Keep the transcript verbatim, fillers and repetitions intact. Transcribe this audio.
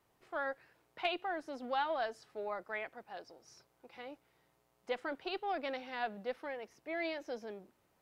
for papers as well as for grant proposals, okay? Different people are going to have different experiences and